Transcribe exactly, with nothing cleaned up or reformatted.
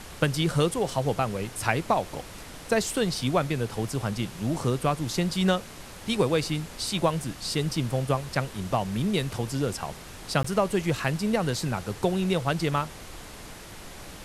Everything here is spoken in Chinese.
本集合作好伙伴为财报狗，在瞬息万变的投资环境，如何抓住先机呢？低轨卫星、矽光子、先进封装将引爆明年投资热潮。想知道最具含金量的是哪个供应链环节吗？